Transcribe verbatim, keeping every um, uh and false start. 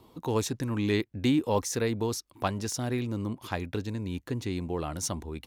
കോശത്തിനുള്ളിലെ deoxyribose പഞ്ചസാരയിൽ നിന്നും ഹൈഡ്രജനെ നീക്കം ചെയ്യുമ്പോൾ ആണ് സംഭവിക്കുന്നത്.